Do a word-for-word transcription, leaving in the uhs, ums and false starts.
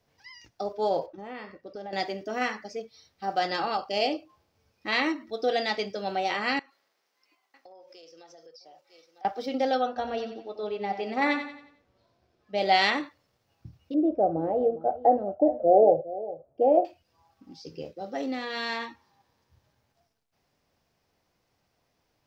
Opo, ha, puputulan natin to ha, kasi haba na, oh, okay? Ha? Puputulan natin to mamaya, ha? Okay, sumasagot siya. Tapos yung dalawang kamay yung puputulin natin, ha? Bella? Hindi kamay, yung ano, kuko. Okay? Sige, bye-bye na.